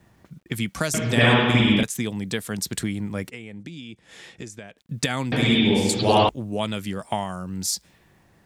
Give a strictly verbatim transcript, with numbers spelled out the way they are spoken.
If you press down B, that's the only difference between like A and B, is that down B will swap one of your arms